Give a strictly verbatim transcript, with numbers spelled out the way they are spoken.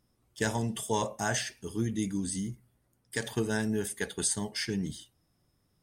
quarante-trois H rue des Gosiers, quatre-vingt-neuf, quatre cents, Cheny